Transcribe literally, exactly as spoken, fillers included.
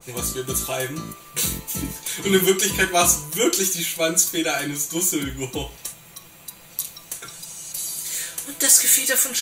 was wir betreiben. Und in Wirklichkeit war es wirklich die Schwanzfeder eines Dusselgo. Und das Gefieder von